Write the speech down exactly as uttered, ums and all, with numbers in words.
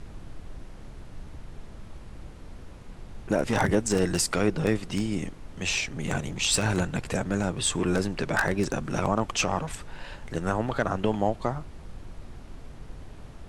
لا، في حاجات زي السكاي دايف دي مش يعني مش سهلة انك تعملها بسهولة، لازم تبقى حاجز قبلها، وانا مكنتش اعرف، لان هما كان عندهم موقع